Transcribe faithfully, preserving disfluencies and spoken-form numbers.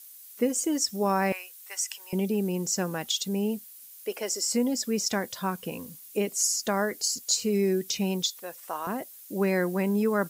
This is why this community means so much to me, because as soon as we start talking, it starts to change the thought where when you are